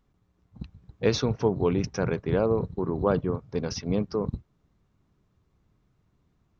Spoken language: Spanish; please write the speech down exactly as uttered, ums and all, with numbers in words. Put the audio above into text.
Es un futbolista retirado uruguayo de nacimiento.